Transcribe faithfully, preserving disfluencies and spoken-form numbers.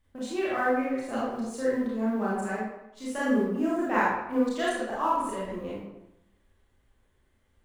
When she had argued herself into certainty on one side, she suddenly wheeled about, and was just of the opposite opinion.